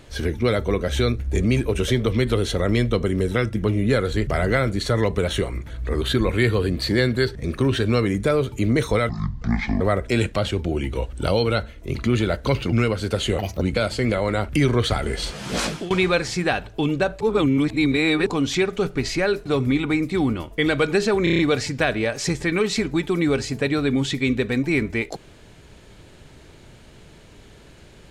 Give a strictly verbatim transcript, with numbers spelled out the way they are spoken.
Se efectúa la colocación de mil ochocientos metros de cerramiento perimetral tipo New Jersey para garantizar la operación, reducir los riesgos de incidentes en cruces no habilitados y mejorar y preservar el espacio público. La obra incluye la construcción de nuevas estaciones ubicadas en Gaona y Rosales. Universidad UNDAP concierto especial dos mil veintiuno. En la pantalla universitaria se estrenó el circuito universitario de música independiente